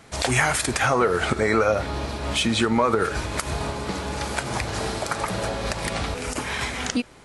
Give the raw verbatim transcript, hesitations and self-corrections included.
We have to tell her, Layla. She's your mother.